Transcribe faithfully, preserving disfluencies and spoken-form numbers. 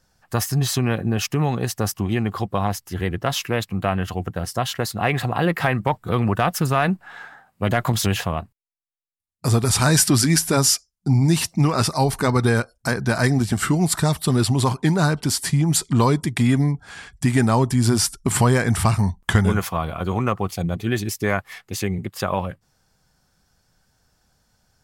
dass du nicht so eine, eine Stimmung ist, dass du hier eine Gruppe hast, die redet das schlecht und da eine Gruppe, da ist das schlecht. Und eigentlich haben alle keinen Bock, irgendwo da zu sein, weil da kommst du nicht voran. Also das heißt, du siehst das nicht nur als Aufgabe der, der eigentlichen Führungskraft, sondern es muss auch innerhalb des Teams Leute geben, die genau dieses Feuer entfachen können. Ohne Frage, also hundert Prozent. Natürlich ist der, deswegen gibt's ja auch